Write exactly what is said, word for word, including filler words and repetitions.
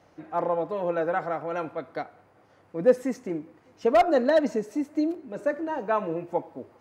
الربطوه ولا ترخرخ ولا مفكه. وده السيستم. شبابنا اللابس السيستم مسكنا قاموا هم فكوا